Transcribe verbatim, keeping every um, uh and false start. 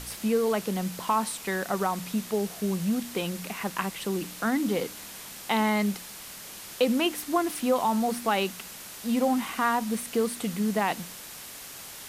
feel like an imposter around people who you think have actually earned it. And it makes one feel almost like you don't have the skills to do that